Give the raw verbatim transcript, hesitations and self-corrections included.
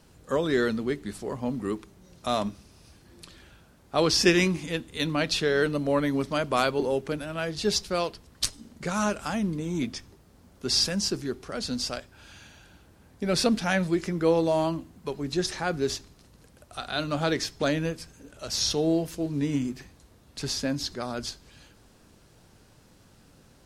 Earlier in the week before home group, um, I was sitting in, in my chair in the morning with my Bible open, and I just felt, God, I need the sense of your presence. I, you know, sometimes we can go along, but we just have this, I don't know how to explain it, a soulful need to sense God's